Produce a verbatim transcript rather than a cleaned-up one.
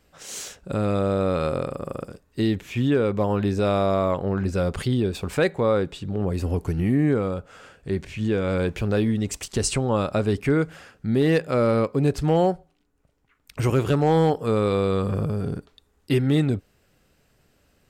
Euh, et puis euh, bah, on les a on les a pris sur le fait quoi, et puis bon bah, ils ont reconnu euh, et puis euh, et puis on a eu une explication euh, avec eux, mais euh, honnêtement j'aurais vraiment euh, aimé ne